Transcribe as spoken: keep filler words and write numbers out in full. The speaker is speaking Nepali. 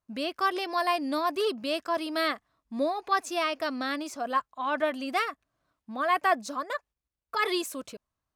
बेकरले मलाई नदिई बेकरीमा मपछि आएका मानिसहरूलाई अर्डर लिँदा मलाई त झनक्क रिस उठ्यो।